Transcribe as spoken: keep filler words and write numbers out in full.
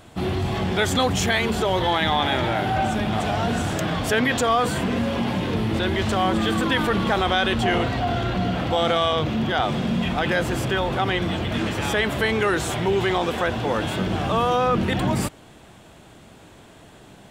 There's no chainsaw going on in there. Same guitars? Same guitars. Same guitars, just a different kind of attitude. But uh, yeah, I guess it's still, I mean, same fingers moving on the fretboards. Uh, it was